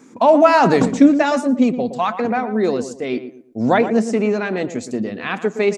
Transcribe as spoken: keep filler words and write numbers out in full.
Oh, wow, there's two thousand people talking about real estate right in the city that I'm interested in. After Facebook